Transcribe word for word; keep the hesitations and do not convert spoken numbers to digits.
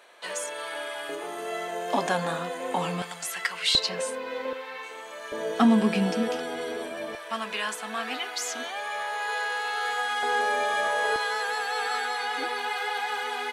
Odana, ormanımıza kavuşacağız. Ama bugün değil. Bana biraz zaman verir misin?